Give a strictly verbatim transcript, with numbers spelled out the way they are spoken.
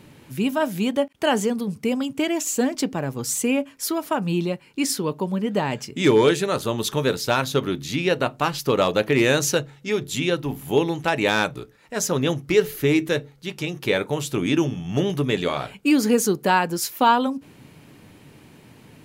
Viva a Vida, trazendo um tema interessante para você, sua família e sua comunidade. E hoje nós vamos conversar sobre o Dia da Pastoral da Criança e o Dia do Voluntariado. Essa união perfeita de quem quer construir um mundo melhor. E os resultados falam